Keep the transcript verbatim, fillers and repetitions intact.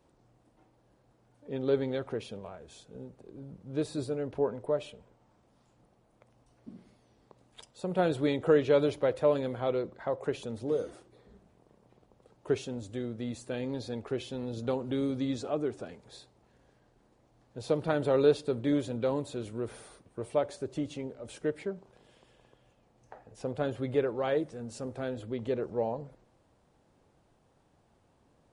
in living their Christian lives? This is an important question. Sometimes we encourage others by telling them how to how Christians live. Christians do these things and Christians don't do these other things. And sometimes our list of do's and don'ts is ref, reflects the teaching of Scripture. And sometimes we get it right and sometimes we get it wrong.